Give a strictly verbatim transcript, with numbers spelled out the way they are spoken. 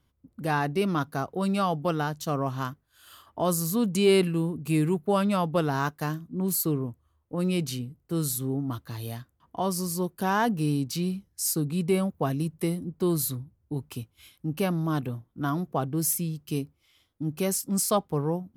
ga-adị maka onye ọbụla chọrọ ha. Ọzụzụ dị elu ga-erukwa onye ọbụla aka n'usoro onye ji tozuo maka ya. Ọzụzụ ka a ga-eji sogide nkwalite ntozu oke nke mmadụ na nkwadosi ike nke nsọpụrụ